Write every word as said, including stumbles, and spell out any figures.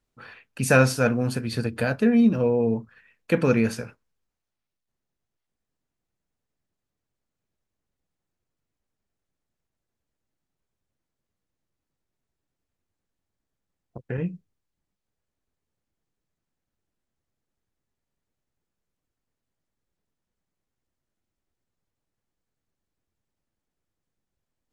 Quizás algún servicio de catering o qué podría ser. Ok.